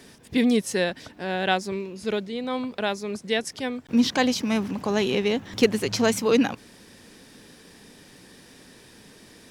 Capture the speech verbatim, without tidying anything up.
w piwnicy razem z rodziną, razem z dzieckiem. Mieszkaliśmy w Mykolajewie, kiedy zaczęła się wojna.